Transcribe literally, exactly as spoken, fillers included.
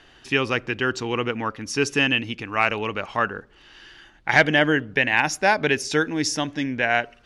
Feels like the dirt's a little bit more consistent and he can ride a little bit harder. I haven't ever been asked that, but it's certainly something that